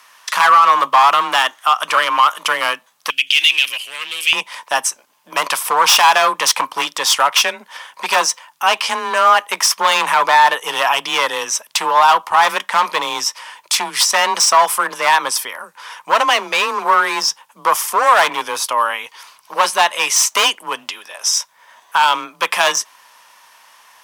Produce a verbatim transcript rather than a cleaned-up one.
Chiron on the bottom that uh, during a mo- during a the beginning of a horror movie that's meant to foreshadow just complete destruction, because I cannot explain how bad an idea it is to allow private companies to send sulfur into the atmosphere. One of my main worries before I knew this story was that a state would do this, um, because